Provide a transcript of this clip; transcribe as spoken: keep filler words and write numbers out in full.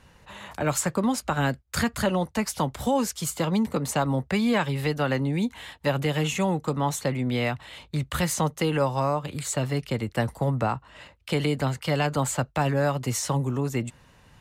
Alors ça commence par un très très long texte en prose qui se termine comme ça. Mon pays arrivait dans la nuit vers des régions où commence la lumière. Il pressentait l'aurore, il savait qu'elle est un combat, qu'elle est dans, qu'elle a dans sa pâleur des sanglots et du...